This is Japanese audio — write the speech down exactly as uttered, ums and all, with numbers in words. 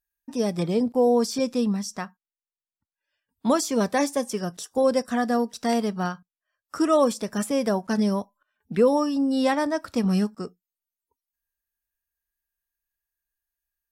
ティアで連行を教えていました。もし私たちが気功で体を鍛えれば、苦労して稼いだお金を病院にやらなくてもよく、